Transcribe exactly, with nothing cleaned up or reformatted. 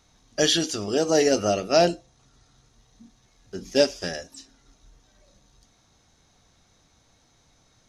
Acu tebɣiḍ ay aderɣal, d tafat.